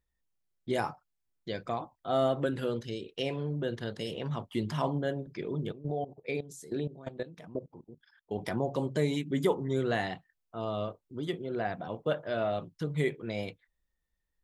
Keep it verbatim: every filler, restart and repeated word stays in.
Dạ, dạ có. Ờ, bình thường thì em bình thường thì em học truyền thông nên kiểu những môn của em sẽ liên quan đến cả một của, của cả một công ty. Ví dụ như là ờ, ví dụ như là bảo vệ ờ, thương hiệu nè,